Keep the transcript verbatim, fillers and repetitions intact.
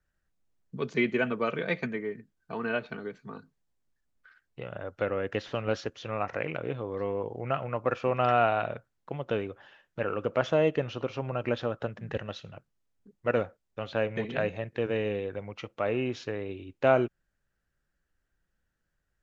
Vos seguís tirando para arriba. Hay gente que a una edad ya no crece más. Ya, pero es que son la excepción a la regla, viejo. Pero una, una persona, ¿cómo te digo? Pero lo que pasa es que nosotros somos una clase bastante internacional, ¿verdad? Entonces hay mucha, hay Sí. gente de, de muchos países y tal.